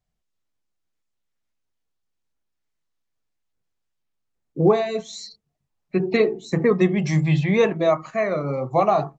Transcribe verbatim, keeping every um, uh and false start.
Ouais, c'était, c'était au début du visuel, mais après, euh, voilà,